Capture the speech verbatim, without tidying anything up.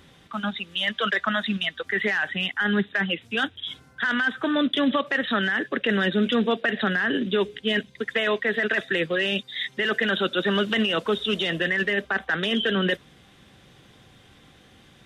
reconocimiento, un reconocimiento que se hace a nuestra gestión, jamás como un triunfo personal, porque no es un triunfo personal. Yo creo que es el reflejo de, de lo que nosotros hemos venido construyendo en el departamento, en un departamento